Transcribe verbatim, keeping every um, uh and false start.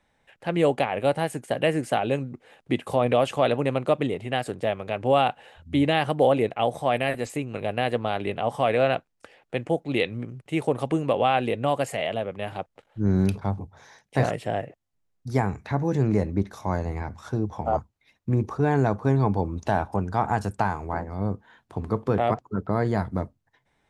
ถ้ามีโอกาสก็ถ้าศึกษาได้ศึกษาเรื่อง Bitcoin Dogecoin แล้วพวกนี้มันก็เป็นเหรียญที่น่าสนใจเหมือนกันเพราะว่าปีหน้าเขาบอกว่าเหรียญ altcoin น่าจะซิ่งเหมือนกันน่าจะมาเหรียญ altcoin แล้วก็เป็นพวกเหรียญที่คนเขาเพิ่งแบบว่าเหรียญนอกกระแสอะไรแบบเนี้ยครับอืมครับผมแต่ ใช่ใช่อย่างถ้าพูดถึงเหรียญบิตคอยอะไรเงี้ยครับคือผมอะครับมีเพื่อนแล้วเพื่อนของผมแต่ละคนก็อาจจะต่างวัยว่าแบบผมก็เปิดครับกว้างแล้วก็อยากแบบ